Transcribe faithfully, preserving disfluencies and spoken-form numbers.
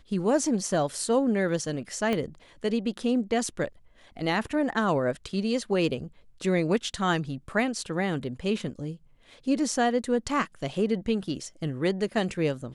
He was himself so nervous and excited that he became desperate, and after an hour of tedious waiting, during which time he pranced around impatiently, he decided to attack the hated Pinkies and rid the country of them.